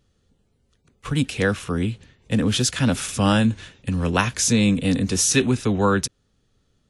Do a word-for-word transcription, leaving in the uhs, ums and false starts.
pretty carefree, and it was just kind of fun and relaxing, and, and to sit with the words.